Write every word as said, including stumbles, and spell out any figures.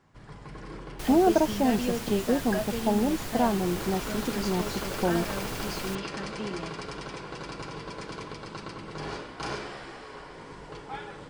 Мы обращаемся с призывом к остальным странам вносить вносить фонд.